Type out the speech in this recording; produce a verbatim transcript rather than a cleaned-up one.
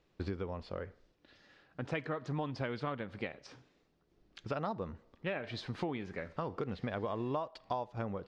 was the other one, sorry. And Take Her Up to Monto as well, don't forget. Is that an album? Yeah, which is from four years ago. Oh, goodness me. I've got a lot of homework